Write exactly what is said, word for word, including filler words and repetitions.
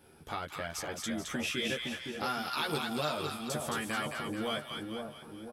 podcast. I do appreciate it. Uh, I would love to find out what